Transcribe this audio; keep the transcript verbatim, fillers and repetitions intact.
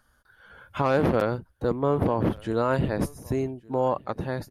However, the month of July has seen more attacks